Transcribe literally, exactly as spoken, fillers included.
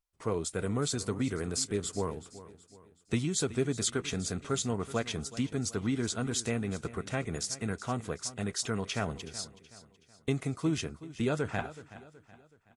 Prose that immerses the reader in the Spiv's world. The use of vivid descriptions and personal reflections deepens the reader's understanding of the protagonist's inner conflicts and external challenges. In conclusion, The Other Half.